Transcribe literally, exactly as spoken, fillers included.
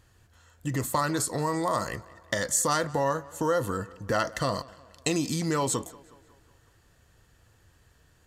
You can find us online at sidebar forever dot com. Any emails or